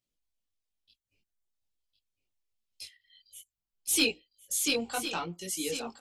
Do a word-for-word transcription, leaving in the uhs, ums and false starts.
Sì, sì, un cantante, sì, esatto.